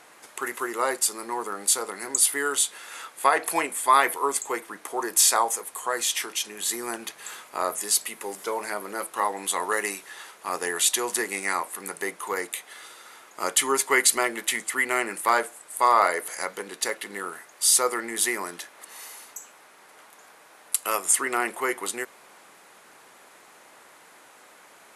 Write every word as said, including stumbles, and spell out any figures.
pretty, pretty lights in the northern and southern hemispheres. five point five earthquake reported south of Christchurch, New Zealand. Uh, these people don't have enough problems already. Uh, they are still digging out from the big quake. Uh, two earthquakes magnitude three point nine and five point five have been detected near southern New Zealand. Uh, the three point nine quake was near